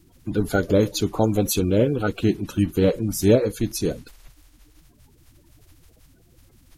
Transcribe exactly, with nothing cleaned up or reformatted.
und im Vergleich zu konventionellen Raketentriebwerken sehr effizient.